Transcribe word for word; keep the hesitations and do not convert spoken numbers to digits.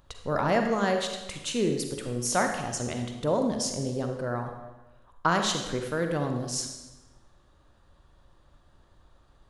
Were I obliged to choose between sarcasm and dullness in a young girl, I should prefer dullness.